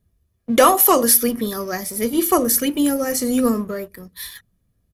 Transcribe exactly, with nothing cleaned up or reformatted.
Don't fall asleep in your glasses. If you fall asleep in your glasses, you're gonna break them.